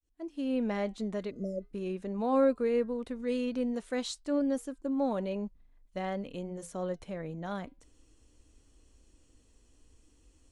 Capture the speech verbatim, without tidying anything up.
and he imagined that it might be even more agreeable to read in the fresh stillness of the morning than in the solitary night.